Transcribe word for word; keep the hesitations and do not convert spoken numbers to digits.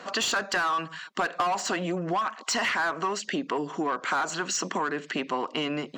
to shut down, but also you want to have those people who are positive, supportive people in